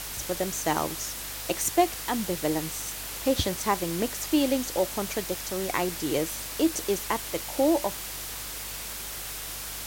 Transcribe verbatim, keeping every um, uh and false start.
for themselves. Expect ambivalence. Patients having mixed feelings or contradictory ideas. It is at the core of